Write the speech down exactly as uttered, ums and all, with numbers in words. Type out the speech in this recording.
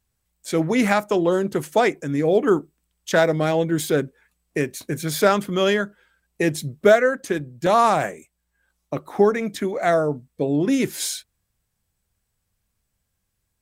So we have to learn to fight. And the older Chatham Islanders said, it's, it's just sound familiar. It's better to die according to our beliefs